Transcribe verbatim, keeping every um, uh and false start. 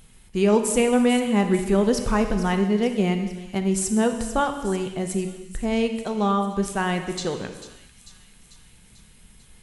The old sailorman had refilled his pipe and lighted it again, and he smoked thoughtfully as he pegged along beside the children.